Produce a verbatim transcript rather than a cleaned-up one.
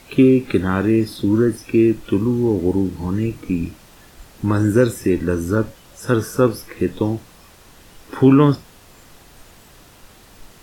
کے کنارے سورج کے طلوع و غروب ہونے کی منظر سے لذت، سرسبز کھیتوں، پھولوں